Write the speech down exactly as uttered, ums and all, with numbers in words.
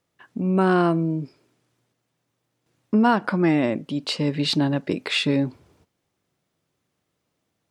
Ma, ma come dice Vijnana Bhikshu,